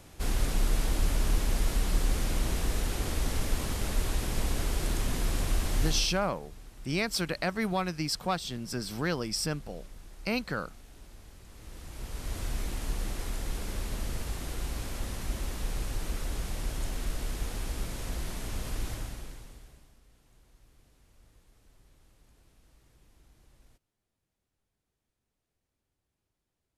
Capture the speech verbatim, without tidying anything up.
The show. The answer to every one of these questions is really simple. Anchor.